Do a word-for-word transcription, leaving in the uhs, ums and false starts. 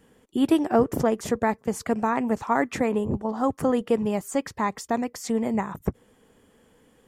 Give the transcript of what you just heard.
Eating oat flakes for breakfast combined with hard training will hopefully give me a six-pack stomach soon enough.